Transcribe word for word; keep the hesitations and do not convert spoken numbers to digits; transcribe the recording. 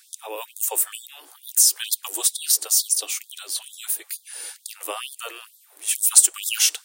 Aber irgendwo verfliegen, als mir das bewusst ist, dass hieß das schon wieder so häufig, den war ich dann mich fast überrascht.